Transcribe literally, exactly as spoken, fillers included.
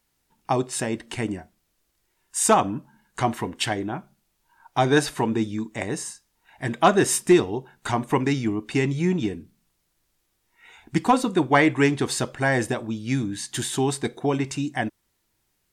outside Kenya. Some come from China, others from the U S, and others still come from the European Union. Because of the wide range of suppliers that we use to source the quality and